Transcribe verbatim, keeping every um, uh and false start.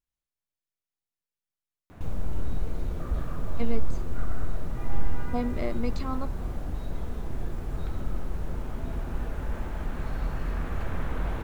Evet. Hem e, mekana